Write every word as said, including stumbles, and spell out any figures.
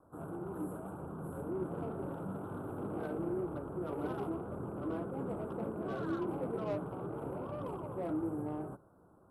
แก้มนี่นะ